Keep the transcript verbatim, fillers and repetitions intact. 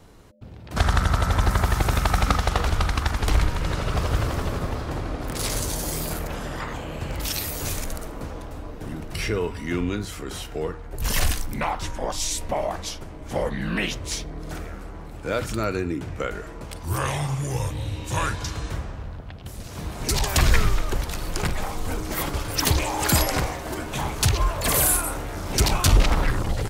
Kill humans for sport? Not for sport, for meat. That's not any better. Round one, fight!